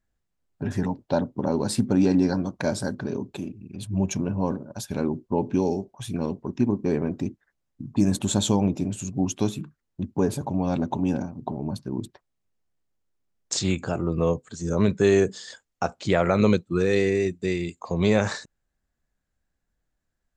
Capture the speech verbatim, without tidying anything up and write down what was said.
Prefiero optar por algo así, pero ya llegando a casa creo que es mucho mejor hacer algo propio o cocinado por ti, porque obviamente tienes tu sazón y tienes tus gustos y, y puedes acomodar la comida como más te guste. Sí, Carlos, no, precisamente aquí hablándome tú de, de comida,